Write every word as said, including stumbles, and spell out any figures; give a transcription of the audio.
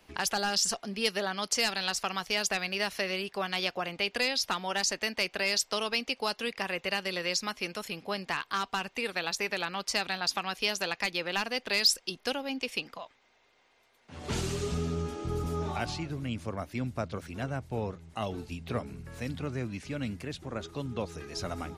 Hasta las diez de la noche abren las farmacias de Avenida Federico Anaya cuarenta y tres, Zamora setenta y tres, Toro veinticuatro y Carretera de Ledesma ciento cincuenta. A partir de las diez de la noche abren las farmacias de la calle Velarde tres y Toro veinticinco. Ha sido una información patrocinada por Auditrom, Centro de Audición en Crespo Rascón doce de Salamanca.